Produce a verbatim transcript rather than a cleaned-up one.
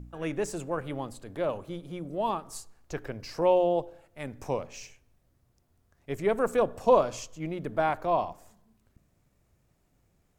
This is where he wants to go. He, he wants to control and push. If you ever feel pushed, you need to back off.